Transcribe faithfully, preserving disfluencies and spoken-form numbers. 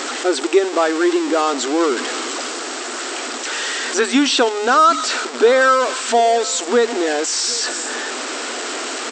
Let's begin by reading God's word. It says, "You shall not bear false witness